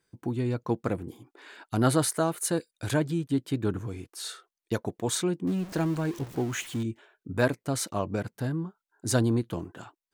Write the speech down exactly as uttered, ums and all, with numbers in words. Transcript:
půjde jako první a na zastávce řadí děti do dvojic. Jako poslední tramvaj opouští Berta s Albertem, za nimi Tonda.